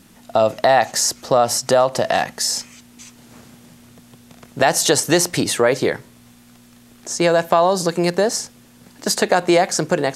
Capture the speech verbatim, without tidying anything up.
of x plus delta x. That's just this piece right here. See how that follows looking at this? I just took out the x and put an x